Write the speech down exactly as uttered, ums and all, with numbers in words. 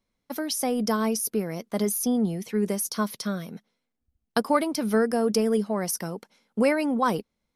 Never say die spirit that has seen you through this tough time. According to Virgo Daily Horoscope, wearing white